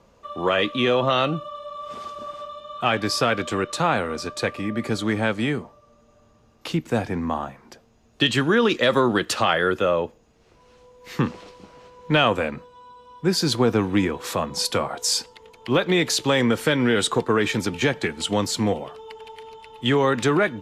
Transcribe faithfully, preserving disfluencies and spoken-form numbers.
Right, Johan? I decided to retire as a techie because we have you. Keep that in mind. Did you really ever retire, though? Hmm. Now then, this is where the real fun starts. Let me explain the Fenrir's Corporation's objectives once more. Your direct